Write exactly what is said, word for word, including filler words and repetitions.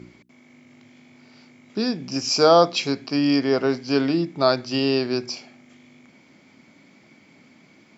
пятьдесят четыре разделить на девять